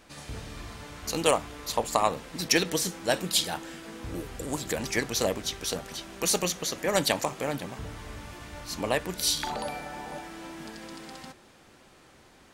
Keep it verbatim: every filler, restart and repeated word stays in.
真的啦，超杀的，这绝对不是来不及啊！我我一个人绝对不是来不及，不是来不及，不是不是不是，不要乱讲话，不要乱讲话，什么来不及？